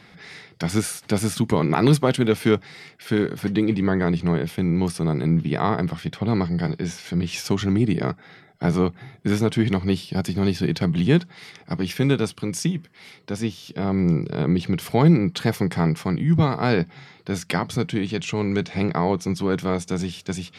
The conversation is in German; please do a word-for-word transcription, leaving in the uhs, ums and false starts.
Das ist, das ist super. Und ein anderes Beispiel dafür, für, für Dinge, die man gar nicht neu erfinden muss, sondern in V R einfach viel toller machen kann, ist für mich Social Media. Also es ist natürlich noch nicht, hat sich noch nicht so etabliert, aber ich finde das Prinzip, dass ich ähm, mich mit Freunden treffen kann von überall, das gab es natürlich jetzt schon mit Hangouts und so etwas, dass ich, dass ich